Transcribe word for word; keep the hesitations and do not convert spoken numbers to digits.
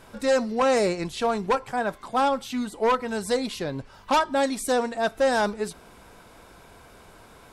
dim way in showing what kind of clown shoes organization Hot ninety-seven F M is